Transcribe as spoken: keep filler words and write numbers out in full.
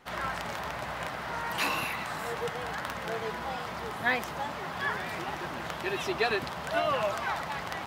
Nice. Get it, see, get it. Oh.